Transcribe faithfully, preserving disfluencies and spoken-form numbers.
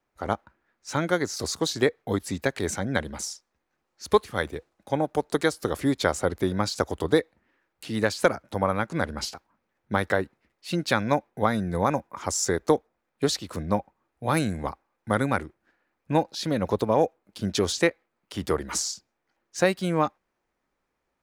からさんかげつと少しで追いついた計算になります。 Spotify でこのポッドキャストがフューチャーされていましたことで聞き出したら止まらなくなりました。毎回しんちゃんのワインの輪の発声とよしきくんのワインは〇〇の締めの言葉を緊張して聞いております。最近は